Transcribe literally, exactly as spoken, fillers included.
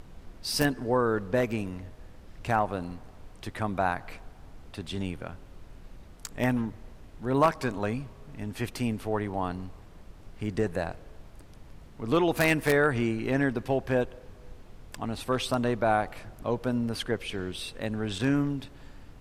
sent word begging Calvin to come back to Geneva. And reluctantly, in fifteen forty-one, he did that. With little fanfare, he entered the pulpit on his first Sunday back, opened the scriptures, and resumed